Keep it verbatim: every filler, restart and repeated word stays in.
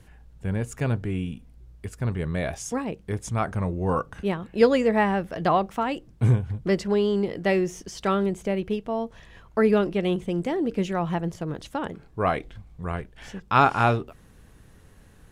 then it's going to be it's going to be a mess. Right. It's not going to work. Yeah. You'll either have a dogfight between those strong and steady people, or you won't get anything done because you're all having so much fun. Right. Right. So, I, I